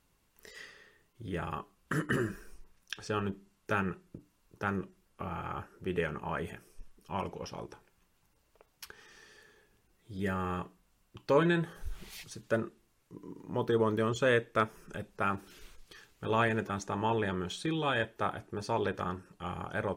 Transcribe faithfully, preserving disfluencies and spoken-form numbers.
Ja se on nyt tämän, tämän ää, videon aihe alkuosalta. Ja toinen sitten motivointi on se, että, että me laajennetaan sitä mallia myös sillä lailla, että, että me sallitaan ää, erot